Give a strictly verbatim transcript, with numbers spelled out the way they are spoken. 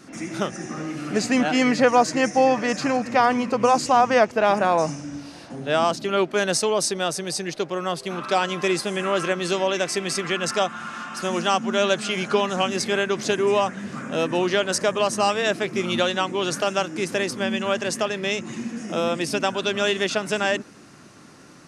Myslím tím, že vlastně po většinu utkání to byla Slavia, která hrála. Já s tímhle úplně nesouhlasím. Já si myslím, když to porovnám s tím utkáním, který jsme minule zremizovali, tak si myslím, že dneska jsme možná podali lepší výkon, hlavně směrem dopředu a bohužel dneska byla Slavie efektivní. Dali nám gól ze standardky, z které jsme minule trestali my. My jsme tam potom měli dvě šance na jedno.